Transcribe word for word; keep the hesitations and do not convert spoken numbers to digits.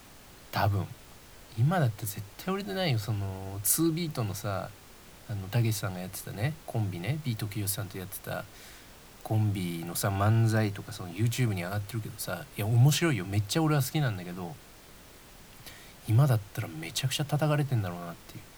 多分今だって絶対売れてないよ。そのツービートのさ、あのたけしさんがやってたねコンビね、ビートきよしさんとやってたコンビのさ漫才とかその YouTube に上がってるけどさ、いや面白いよ、めっちゃ俺は好きなんだけど、今だったらめちゃくちゃ叩かれてんだろうなっていう。